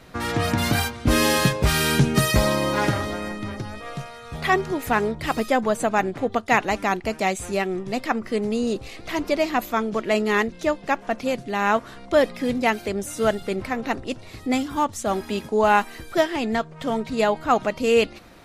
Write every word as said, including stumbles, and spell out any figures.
ท่านผู้ฟังข้าพเจ้าบัวสวรรค์ผู้ประกาศรายการกระจายเสียงในค่ำคืนนี้ท่านจะได้รับฟังบทรายงานเกี่ยวกับประเทศลาวเปิดคืนอย่างเต็มส่วนเป็นครั้งทําอิฐในรอบสองปีกว่าเพื่อให้นักท่องเที่ยวเข้าประเทศ